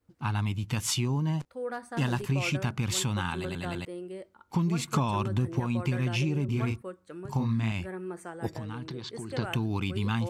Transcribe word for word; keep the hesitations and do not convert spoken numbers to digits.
alla meditazione e alla crescita personale. Con Discord puoi interagire direttamente con me o con altri ascoltatori di Mindful